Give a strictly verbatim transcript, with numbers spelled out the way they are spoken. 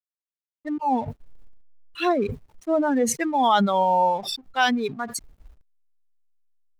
でもはい、そうなんです。でも、あの、他に、まち